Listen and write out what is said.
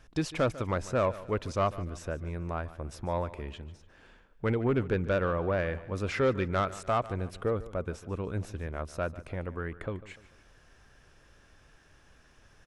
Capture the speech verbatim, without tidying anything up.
distrust of myself, which has often beset me in life on small occasions, when it would have been better away, was assuredly not stopped in its growth by this little incident outside the Canterbury coach.